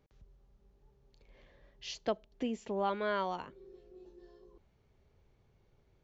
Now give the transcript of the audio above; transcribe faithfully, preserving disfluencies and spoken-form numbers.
чтоб ты сломала